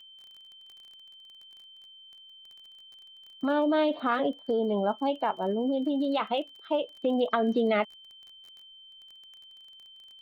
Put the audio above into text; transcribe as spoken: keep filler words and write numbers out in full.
ไม่ไม่ค้างอีกคืนหนึ่งแล้วค่อยกลับวันรุ่งขึ้นจริงๆอยากให้ให้จริงๆเอาจริงๆนะ